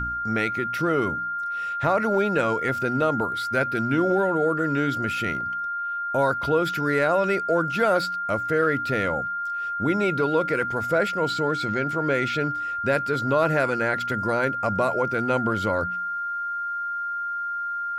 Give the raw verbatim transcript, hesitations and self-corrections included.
make it true. How do we know if the numbers that the New World Order news machine are close to reality or just a fairy tale? We need to look at a professional source of information that does not have an axe to grind about what the numbers are.